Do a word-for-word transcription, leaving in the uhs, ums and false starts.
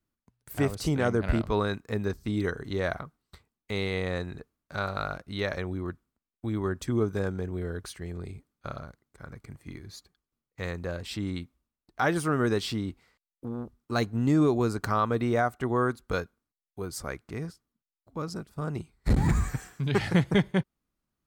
fifteen other people in, in the theater. Yeah. And uh, yeah, and we were we were two of them, and we were extremely uh, kind of confused. And uh, she, I just remember that she like knew it was a comedy afterwards, but was like, it wasn't funny.